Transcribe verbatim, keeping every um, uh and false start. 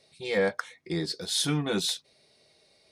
here is as soon as